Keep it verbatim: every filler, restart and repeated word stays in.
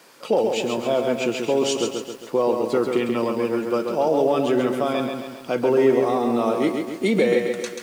close, you know, half inches close to twelve to thirteen millimeters, but all the ones you're going to find, I believe, on uh, e eBay